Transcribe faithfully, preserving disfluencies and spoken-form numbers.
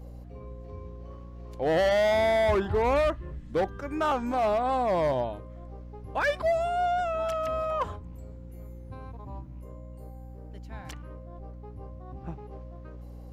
오 이걸? 너 끝나 인마. 아이고